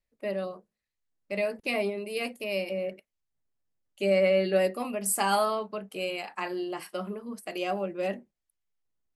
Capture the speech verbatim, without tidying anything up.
pero creo que hay un día que, que lo he conversado porque a las dos nos gustaría volver